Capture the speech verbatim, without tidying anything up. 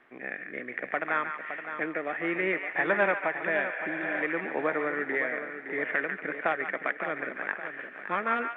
நியமிக்கப்படலாம் என்ற வகையிலே பலதரப்பட்ட சூழ்நிலையிலும் ஒவ்வொருவருடைய பெயர்களும் பிரஸ்தாபிக்கப்பட்டு வந்திருந்தன. ஆனால்